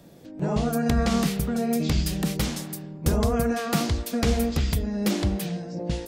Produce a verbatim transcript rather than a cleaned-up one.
No one else precious, no one else precious.